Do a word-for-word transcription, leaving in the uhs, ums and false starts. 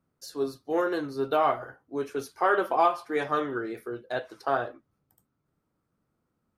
He was born in Zadar, which was part of Austria-Hungary for at the time.